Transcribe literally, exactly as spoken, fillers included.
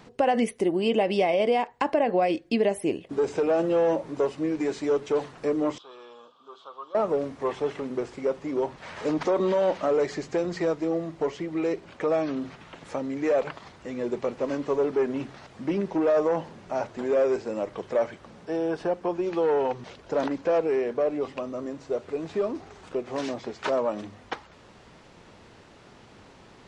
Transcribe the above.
para distribuir la vía aérea a Paraguay y Brasil. Desde el año dos mil dieciocho hemos desarrollado un proceso investigativo en torno a la existencia de un posible clan familiar en el departamento del Beni vinculado a actividades de narcotráfico. Eh, se ha podido tramitar eh, varios mandamientos de aprehensión. Personas estaban